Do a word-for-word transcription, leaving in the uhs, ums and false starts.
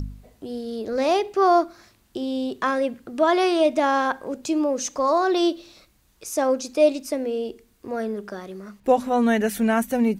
i lepo, i, ali bolje je da učimo u školi sa učiteljicom i mojim drugarima. Pohvalno je da su nastavnici